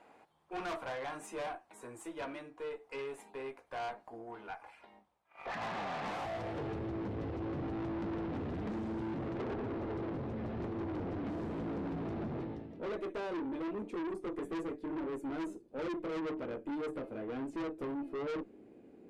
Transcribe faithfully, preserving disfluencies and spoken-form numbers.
Una fragancia sencillamente espectacular. Hola, ¿qué tal? Me da mucho gusto que estés aquí una vez más. Hoy traigo para ti esta fragancia Tom Ford